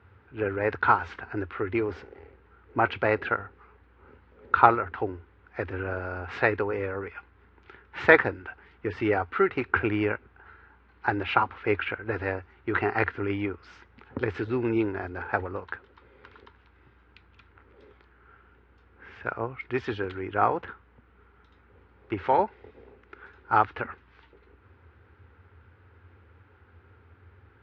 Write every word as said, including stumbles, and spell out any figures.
the red cast and produce much better color tone at the shadow area. Second, you see a pretty clear and sharp fixture that uh, you can actually use. Let's zoom in and have a look. So this is the result before, after.